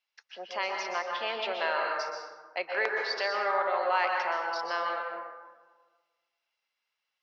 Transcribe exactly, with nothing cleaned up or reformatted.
contains nicandronones, a group of steroidal lactones known